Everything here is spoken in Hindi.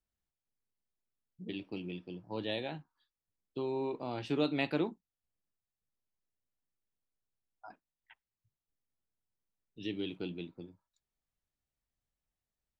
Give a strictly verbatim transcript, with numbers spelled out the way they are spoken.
बिल्कुल बिल्कुल हो जाएगा। तो अ, शुरुआत मैं करूँ? जी बिल्कुल बिल्कुल।